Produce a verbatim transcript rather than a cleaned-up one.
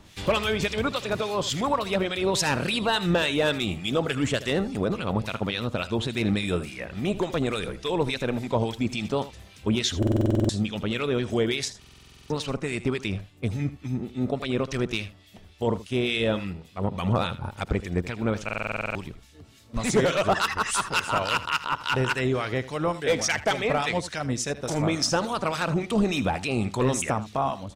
Con las nueve y siete minutos, tengan todos muy buenos días, bienvenidos a Arriba Miami. Mi nombre es Luis Chatén y bueno, les vamos a estar acompañando hasta las doce del mediodía. Mi compañero de hoy, todos los días tenemos un co-host distinto. Hoy es, es mi compañero de hoy, jueves, una suerte de T B T, es un, un, un compañero T B T, porque um, vamos, vamos a, a pretender que alguna vez tra... Julio. No sé, por favor. Desde Ibagué, Colombia. Exactamente. Bueno, compramos camisetas. Comenzamos para... a trabajar juntos en Ibagué, en Colombia. Estampábamos.